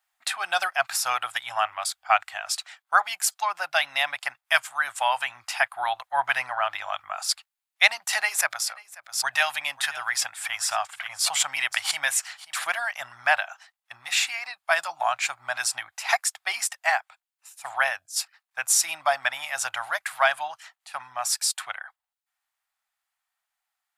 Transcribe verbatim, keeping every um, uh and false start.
to another episode of the Elon Musk podcast, where we explore the dynamic and ever-evolving tech world orbiting around Elon Musk. And in today's episode, we're delving into the recent face-off between social media behemoths Twitter and Meta, initiated by the launch of Meta's new text-based app, Threads, that's seen by many as a direct rival to Musk's Twitter.